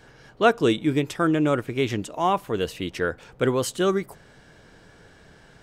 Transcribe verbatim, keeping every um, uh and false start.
Luckily, you can turn the notifications off for this feature, but it will still require